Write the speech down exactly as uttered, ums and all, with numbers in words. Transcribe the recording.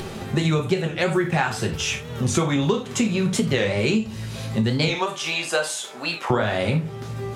that you have given every passage. And so we look to you today. In the name of Jesus, we pray.